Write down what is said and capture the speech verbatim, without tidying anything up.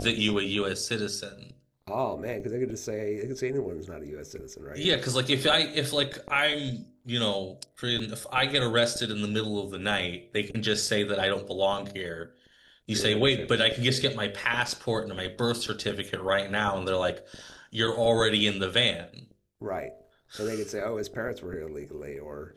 that you a U S citizen. Oh man, because they could just say they could say anyone's not a U S citizen, right? Yeah, because like if I if like I'm you know if I get arrested in the middle of the night, they can just say that I don't belong here. You yeah, say, wait, but I can just get my passport and my birth certificate right now, and they're like, you're already in the van. Right. So they could say, oh, his parents were here illegally, or